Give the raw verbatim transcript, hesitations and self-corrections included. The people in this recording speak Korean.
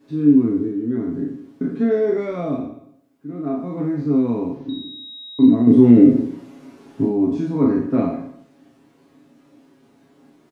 신인물 되게 유명한데 국회가 그런 압박을 해서 방송 어, 취소가 됐다.